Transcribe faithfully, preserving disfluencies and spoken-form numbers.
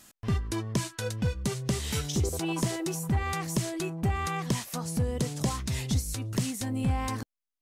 Je suis un mystère solitaire, la force de Troie, je suis prisonnière.